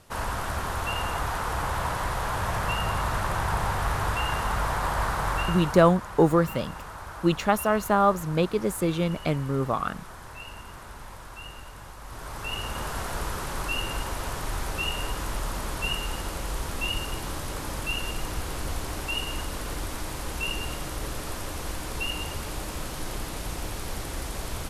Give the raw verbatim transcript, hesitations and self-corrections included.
We don't overthink. We trust ourselves, make a decision, and move on.